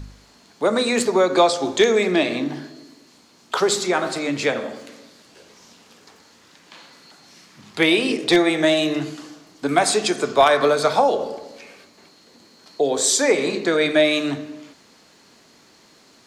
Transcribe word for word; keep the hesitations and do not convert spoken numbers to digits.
When we use the word gospel, do we mean Christianity in general? B, do we mean the message of the Bible as a whole? Or C, do we mean